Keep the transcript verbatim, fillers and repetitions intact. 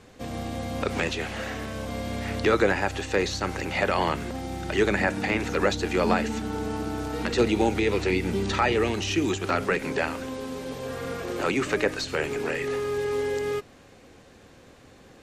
Look, Major, you're gonna have to face something head on, or you're gonna have pain for the rest of your life. Until you won't be able to even tie your own shoes without breaking down. Now, you forget the swearing and raid.